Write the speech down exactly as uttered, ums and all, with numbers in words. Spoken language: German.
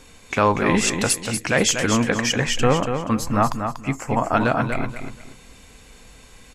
glaube ich, dass die Gleichstellung der Geschlechter uns nach wie vor alle angeht.